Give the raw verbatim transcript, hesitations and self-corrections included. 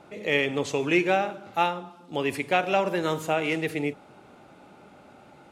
Eh, nos obliga a modificar la ordenanza y, en definitiva,